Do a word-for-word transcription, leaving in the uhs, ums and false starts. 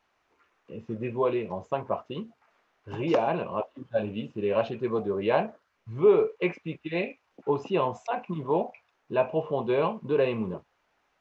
et c'est dévoilé en cinq parties. Rial, Rachid Halevi, c'est les Rachetevot de Rial, veut expliquer aussi en cinq niveaux la profondeur de la Emouna.